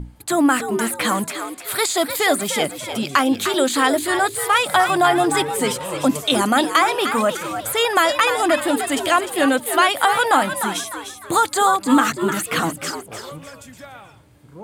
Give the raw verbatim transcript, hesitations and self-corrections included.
Tomatendiscount. Frische Pfirsiche. Die ein Kilo Schale für nur zwei Euro neunundsiebzig. Und Ehrmann Almigurt. zehn mal hundertfünfzig Gramm für nur zwei Euro neunzig. Brutto Markendiscount.